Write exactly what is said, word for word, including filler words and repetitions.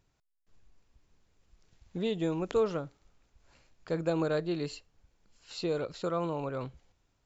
видео мы тоже когда мы родились все все равно умрем